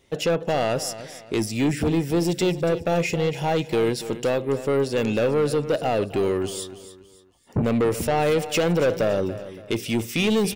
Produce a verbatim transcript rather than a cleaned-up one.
Acha Pass is usually visited by passionate hikers, photographers and lovers of the outdoors. Number five. Chandratal. If you feel inspired